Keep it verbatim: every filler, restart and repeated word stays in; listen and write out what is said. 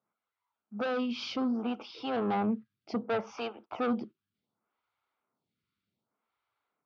They should lead humans to perceive truth